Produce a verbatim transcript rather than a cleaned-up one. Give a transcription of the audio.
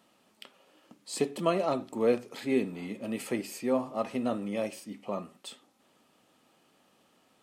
Sut mae agwedd rhieni yn effeithio ar hunaniaeth eu plant?